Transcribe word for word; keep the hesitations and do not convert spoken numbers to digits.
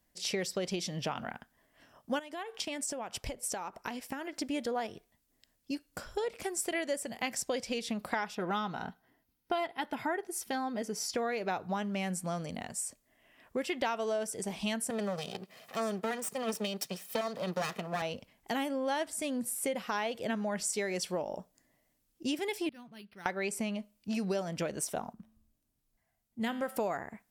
cheersploitation genre. When I got a chance to watch Pit Stop, I found it to be a delight. You could consider this an exploitation crash-orama, but at the heart of this film is a story about one man's loneliness. Richard Davalos is a handsome in the lead. Ellen Burstyn was made to be filmed in black and white, and I loved seeing Sid Haig in a more serious role. Even if you don't like drag racing, you will enjoy this film. Number four,